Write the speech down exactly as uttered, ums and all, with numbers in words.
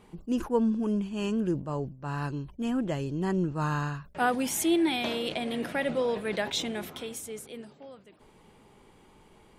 มีความหุนแฮงหรือเบาบางแนวใดนั่นว่า uh, we've seen a an incredible reduction of cases in the whole of the